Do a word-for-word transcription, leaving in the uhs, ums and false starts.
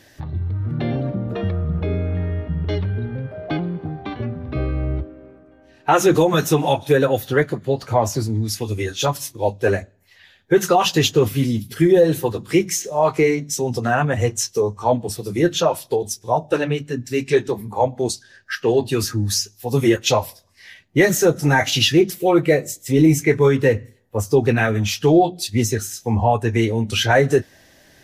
Herzlich willkommen zum aktuellen Off-the-Record-Podcast aus dem Haus von der Wirtschaftsbratteln. Heute Gast ist der Philipp Trüel von der Brix A G. Das Unternehmen hat der Campus von der Wirtschaft dort zu Bratteln mitentwickelt. Auf dem Campus steht ja das Haus von der Wirtschaft. Jetzt wird der nächste Schritt folgen, das Zwillingsgebäude, was da genau entsteht, wie sich es vom H D W unterscheidet.